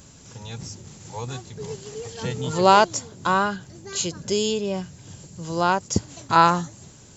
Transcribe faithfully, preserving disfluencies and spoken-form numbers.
Конец года, типа. Влад А четыре, Влад А